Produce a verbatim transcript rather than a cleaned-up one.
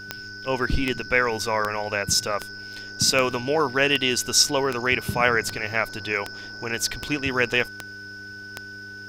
overheated the barrels are and all that stuff. So the more red it is, the slower the rate of fire it's going to have to do. When it's completely red, they have